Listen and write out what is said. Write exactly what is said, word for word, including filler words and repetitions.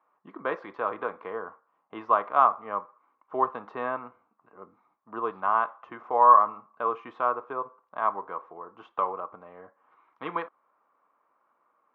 you can basically tell he doesn't care. He's like, oh, you know, fourth and ten, really not too far on L S U side of the field. Ah, we'll go for it. Just throw it up in the air. And he went